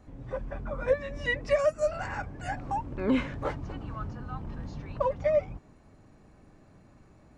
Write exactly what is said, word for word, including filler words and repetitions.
Imagine she chose a lap now. Continue on to Longford Street. Okay.